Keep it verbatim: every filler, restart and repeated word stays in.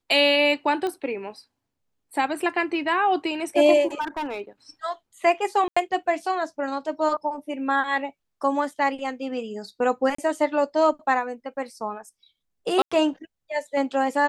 Eh, ¿cuántos primos? ¿Sabes la cantidad o tienes que Eh, confirmar con ellos? no, sé que son veinte personas, pero no te puedo confirmar cómo estarían divididos, pero puedes hacerlo todo para veinte personas y que incluyas dentro de esas